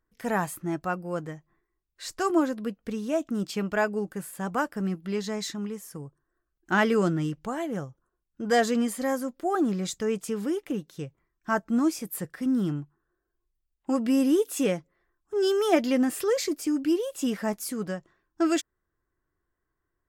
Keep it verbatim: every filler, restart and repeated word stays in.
Прекрасная погода. Что может быть приятнее, чем прогулка с собаками в ближайшем лесу? Алена и Павел даже не сразу поняли, что эти выкрики относятся к ним. «Уберите! Немедленно, слышите, уберите их отсюда! Вы